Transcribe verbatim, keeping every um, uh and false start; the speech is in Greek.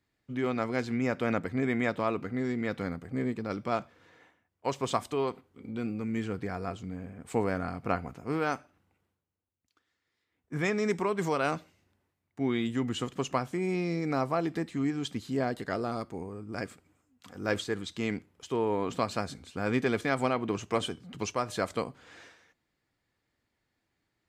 να βγάζει μία το ένα παιχνίδι, μία το άλλο παιχνίδι, μία το ένα παιχνίδι κτλ. Ως προς αυτό δεν νομίζω ότι αλλάζουν φοβερά πράγματα. Βέβαια δεν είναι η πρώτη φορά που η Ubisoft προσπαθεί να βάλει τέτοιου είδους στοιχεία και καλά από live, live service game στο, στο Assassin's. Δηλαδή η τελευταία φορά που το προσπάθησε αυτό